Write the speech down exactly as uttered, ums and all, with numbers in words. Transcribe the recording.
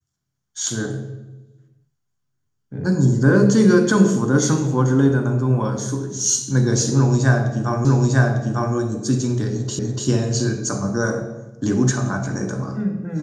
是。那你的这个政府的生活之类的，能跟我说那个形容一下？比方形容一下，比方说你最经典一天一天是怎么个流程啊之类的吗？